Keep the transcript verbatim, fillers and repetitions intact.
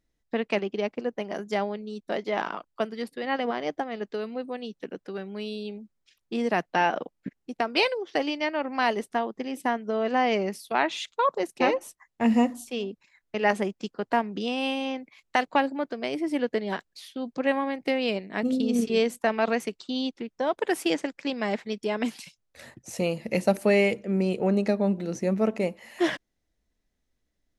Pero qué alegría que lo tengas ya bonito allá. Cuando yo estuve en Alemania también lo tuve muy bonito, lo tuve muy hidratado. Y también usé línea normal, estaba utilizando la de Schwarzkopf, ¿es que Ah, es? ajá. Sí, el aceitico también, tal cual como tú me dices, y lo tenía supremamente bien. Aquí sí Mm, está más resequito y todo, pero sí es el clima, definitivamente. sí, esa fue mi única conclusión porque